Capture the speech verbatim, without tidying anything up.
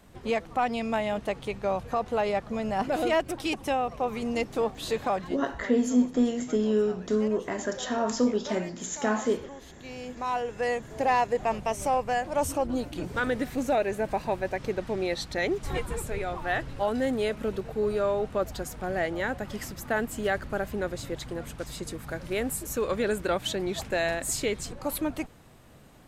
Jak panie mają takiego kopla jak my na kwiatki, to powinny tu przychodzić. What crazy things do you do as a child so we can discuss it? Malwy, trawy pampasowe, rozchodniki. Mamy dyfuzory zapachowe takie do pomieszczeń, świece sojowe. One nie produkują podczas palenia takich substancji jak parafinowe świeczki na przykład w sieciówkach, więc są o wiele zdrowsze niż te z sieci. Kosmetyki.